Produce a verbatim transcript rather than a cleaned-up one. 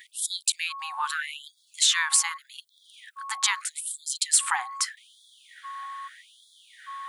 He'd made me what I am, the sheriff's enemy, but the gentle Felicitas' friend.